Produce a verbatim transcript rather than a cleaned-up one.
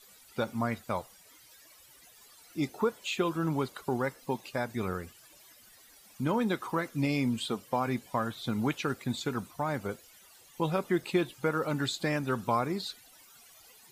that might help. Equip children with correct vocabulary. Knowing the correct names of body parts and which are considered private will help your kids better understand their bodies